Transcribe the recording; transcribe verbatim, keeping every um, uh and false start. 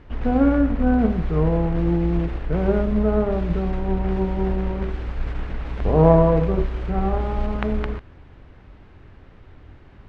Shenandoah, Shenandoah, for the sky.